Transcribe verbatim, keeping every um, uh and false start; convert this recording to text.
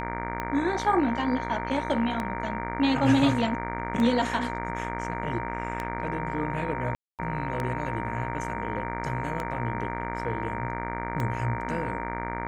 อ่าชอบเหมือนกันเลยค่ะแพ้ขนแมวเหมือนกันแม่ก็ไม่ให้เลี้ยงนี่แหละค่ะใช่ประเด็นคือมันแพ้ขนแมวอืมเราเลี้ยงอะไรดีนะเป็นสัตว์เล็กๆจำได้ว่าตอนเด็กๆเคยเลี้ยงหนูแฮมสเตอร์